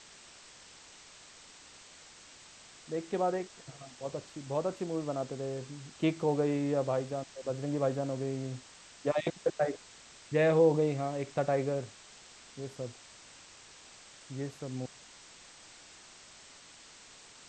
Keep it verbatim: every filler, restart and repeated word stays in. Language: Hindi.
एक के बाद एक, हाँ, बहुत अच्छी बहुत अच्छी मूवी बनाते थे। किक हो गई, या भाईजान, बजरंगी भाईजान हो गई, या एक था टाइगर, जय हो गई, हाँ एक था टाइगर। ये सब ये सब